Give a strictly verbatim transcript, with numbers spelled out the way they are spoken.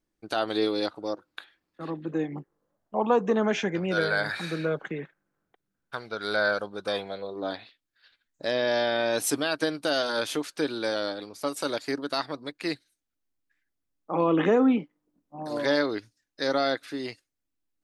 انت عامل ايه وايه اخبارك؟ يا رب دايما. والله الدنيا ماشية الحمد جميلة، يعني لله. الحمد لله بخير. الحمد لله يا رب دايما والله. آه سمعت انت؟ شفت ال- المسلسل الاخير بتاع احمد مكي؟ اه، الغاوي. اه. الغاوي. ايه رأيك فيه؟